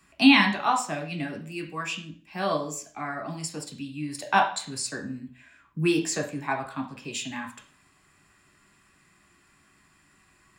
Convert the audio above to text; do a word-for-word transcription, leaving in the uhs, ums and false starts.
And also, you know, the abortion pills are only supposed to be used up to a certain week. So if you have a complication after.